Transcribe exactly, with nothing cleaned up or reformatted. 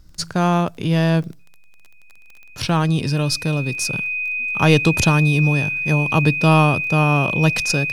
je přání izraelské levice. A je to přání i moje, jo? Aby ta, ta lekce,